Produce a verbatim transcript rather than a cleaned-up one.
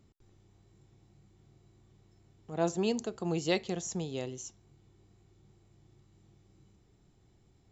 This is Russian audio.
разминка камызяки рассмеялись